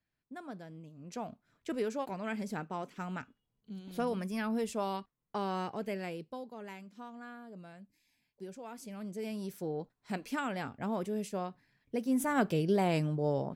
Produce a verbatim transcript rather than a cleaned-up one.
那么的凝重。就比如说广东人很喜欢煲汤嘛，嗯，所以我们经常会說呃，我哋嚟煲個靚湯啦咁樣。比如說我要形容你這件衣服很漂亮，然後我就會說你件衫又幾靚喎，